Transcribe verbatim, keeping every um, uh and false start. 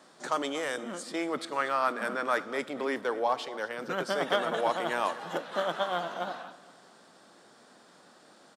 coming in, seeing what's going on, and then like making believe they're washing their hands at the sink and then walking out.